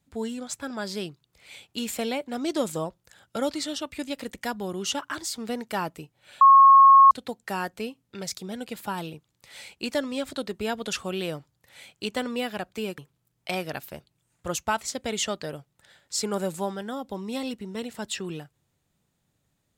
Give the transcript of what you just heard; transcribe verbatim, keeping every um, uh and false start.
που ήμασταν μαζί. Ήθελε να μην το δω, ρώτησε όσο πιο διακριτικά μπορούσα αν συμβαίνει κάτι. Αυτό το κάτι με σκυμμένο κεφάλι. Ήταν μια φωτοτυπία από το σχολείο. Ήταν μια γραπτή. Έγραφε. Προσπάθησε περισσότερο. Συνοδευόμενο από μια λυπημένη φατσούλα.